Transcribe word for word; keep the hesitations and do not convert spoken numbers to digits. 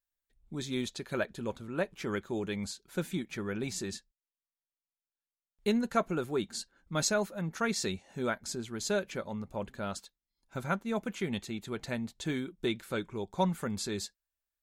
was used to collect a lot of lecture recordings for future releases. In the couple of weeks, myself and Tracy, who acts as researcher on the podcast, have had the opportunity to attend two big folklore conferences,